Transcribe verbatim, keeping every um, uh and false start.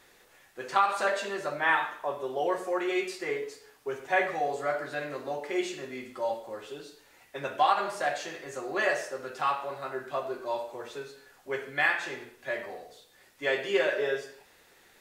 The top section is a map of the lower forty-eight states with peg holes representing the location of these golf courses. And the bottom section is a list of the top one hundred public golf courses with matching peg holes. The idea is